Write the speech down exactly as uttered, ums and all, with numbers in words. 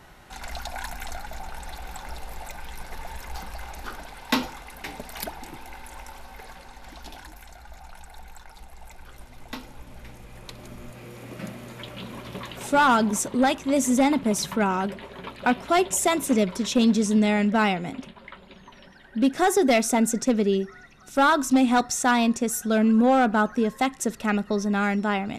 Frogs, like this Xenopus frog, are quite sensitive to changes in their environment. Because of their sensitivity, frogs may help scientists learn more about the effects of chemicals in our environment.